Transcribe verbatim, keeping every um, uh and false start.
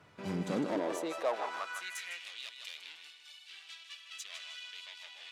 唔准俄羅斯救援物資車隊入境。